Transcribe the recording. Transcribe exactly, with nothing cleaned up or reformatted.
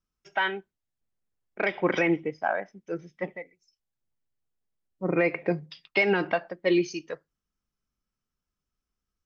tan recurrente, ¿sabes? Entonces te felicito. Correcto. ¿Qué nota? Te felicito.